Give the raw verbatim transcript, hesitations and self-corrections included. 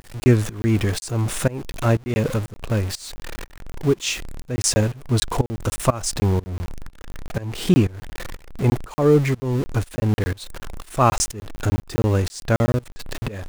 give the reader some faint idea of the place, which, they said, was called the fasting room, and here incorrigible offenders fasted until they starved to death.